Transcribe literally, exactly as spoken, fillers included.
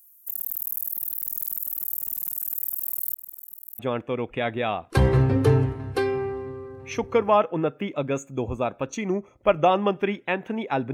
ਜਾਣ ਤੋਂ ਰੋਕਿਆ ਗਿਆ। ਸ਼ੁੱਕਰਵਾਰ ਉਨੱਤੀ ਅਗਸਤ ਦੋ ਹਜ਼ਾਰ ਪੱਚੀ ਨੂੰ ਪ੍ਰਧਾਨ ਮੰਤਰੀ ਐਂਥਨੀ ਐਲਬਨੀਜ਼ੀ